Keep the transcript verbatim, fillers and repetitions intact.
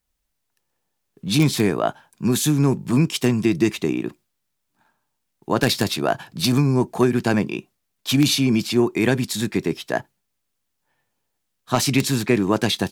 人生は無数の分岐点でできている。私たちは自分を超えるために厳しい道を選び続けてきた。走り続ける私たち